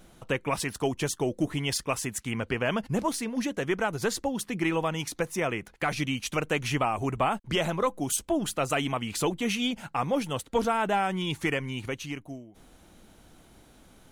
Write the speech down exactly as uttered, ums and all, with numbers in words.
Máte klasickou českou kuchyni s klasickým pivem, nebo si můžete vybrat ze spousty grilovaných specialit. Každý čtvrtek živá hudba, během roku spousta zajímavých soutěží a možnost pořádání firemních večírků.